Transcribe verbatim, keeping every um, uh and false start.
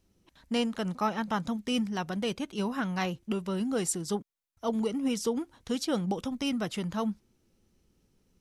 nên cần coi an toàn thông tin là vấn đề thiết yếu hàng ngày đối với người sử dụng. Ông Nguyễn Huy Dũng, Thứ trưởng Bộ Thông tin và Truyền thông